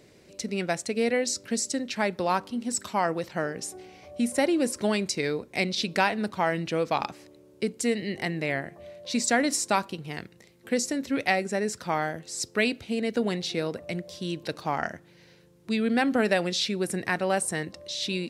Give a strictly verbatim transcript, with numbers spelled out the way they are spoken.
To the investigators, Kristen tried blocking his car with hers. He said he was going to, and she got in the car and drove off. It didn't end there. She started stalking him. Kristen threw eggs at his car, spray painted the windshield, and keyed the car. We remember that when she was an adolescent, she